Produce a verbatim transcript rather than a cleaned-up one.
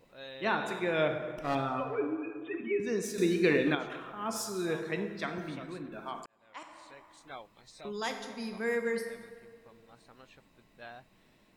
呃呀，这个呃，我最近认识了一个人呢、啊，他是很讲理论的哈。I would like to be very very